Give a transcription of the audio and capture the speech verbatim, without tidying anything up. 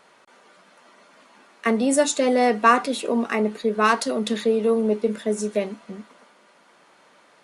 An dieser Stelle bat ich um eine private Unterredung mit dem Präsidenten.